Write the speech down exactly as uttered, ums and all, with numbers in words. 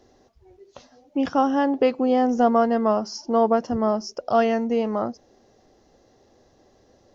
میخواهند بگویند زمان ماست، نوبت ماست، آیندهی ماست.